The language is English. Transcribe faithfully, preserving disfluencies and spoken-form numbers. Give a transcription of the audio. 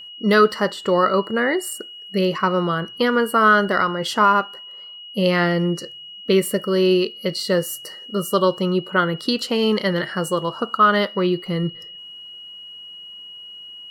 no-touch door openers. They have them on Amazon. They're on my shop. And basically, it's just this little thing you put on a keychain, and then it has a little hook on it where you can